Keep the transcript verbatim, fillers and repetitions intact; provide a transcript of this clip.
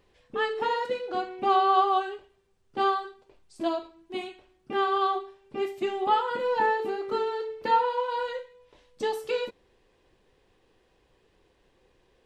I'm having a ball. Don't stop me now. If you want to have a good time, just give